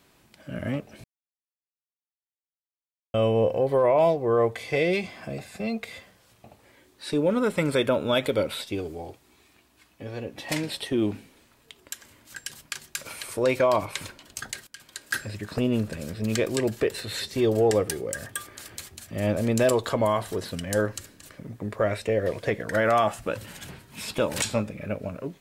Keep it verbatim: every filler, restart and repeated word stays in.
All right. So overall, we're okay, I think. See, one of the things I don't like about steel wool is that it tends to flake off as you're cleaning things, and you get little bits of steel wool everywhere. And I mean, that'll come off with some air, some compressed air. It'll take it right off, but still, it's something I don't want to.